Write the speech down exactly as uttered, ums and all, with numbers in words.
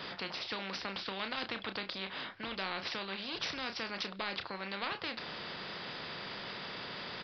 в цьому Самсона, типу такі, ну да, все логічно, це значить батько винуватий.